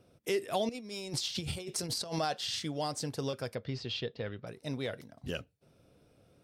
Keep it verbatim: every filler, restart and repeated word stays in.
it only means she hates him so much she wants him to look like a piece of shit to everybody, and we already know. Yeah.